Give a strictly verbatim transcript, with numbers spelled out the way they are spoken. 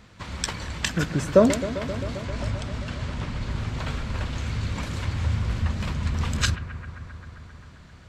O pistão.